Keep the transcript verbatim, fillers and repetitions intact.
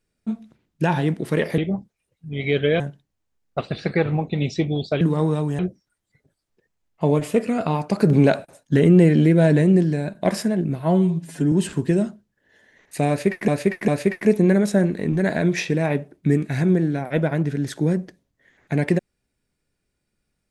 لا هيبقوا فريق حلو. يجي الريال. طب تفتكر ممكن يسيبوا حلو قوي قوي يعني. هو الفكره اعتقد إن لا، لان ليه بقى؟ لان الارسنال معاهم فلوس وكده. ففكره فكره فكره ان انا مثلا ان انا امشي لاعب من اهم اللاعيبه عندي في السكواد، انا كده